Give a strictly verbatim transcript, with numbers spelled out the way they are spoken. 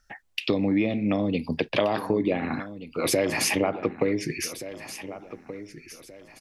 todo muy bien, ¿no? Ya encontré trabajo, ya, o sea, desde hace rato, pues, o sea, desde hace rato, pues, o sea,